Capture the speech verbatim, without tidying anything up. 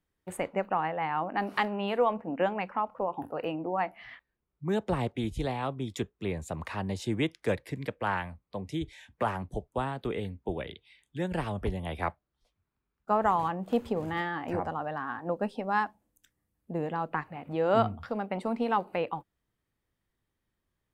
เสร็จเรียบร้อยแล้วนั้นอันนี้รวมถึงเรื่องในครอบครัวของตัวเองด้วยเมื่อปลายปีที่แล้วมีจุดเปลี่ยนสำคัญในชีวิตเกิดขึ้นกับปรางตรงที่ปรางพบว่าตัวเองป่วยเรื่องราวมันเป็นยังไงครับก็ร้อนที่ผิวหน้าอยู่ตลอดเวลาหนูก็คิดว่าหรือเราตากแดดเยอะคือมันเป็นช่วงที่เราไปออก